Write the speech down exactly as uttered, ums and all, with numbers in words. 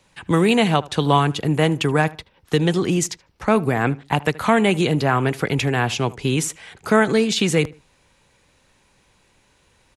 Marina helped to launch and then direct the Middle East program at the Carnegie Endowment for International Peace. Currently, she's a